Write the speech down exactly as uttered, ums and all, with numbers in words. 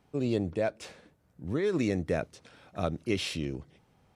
really in-depth, really in-depth um, issue.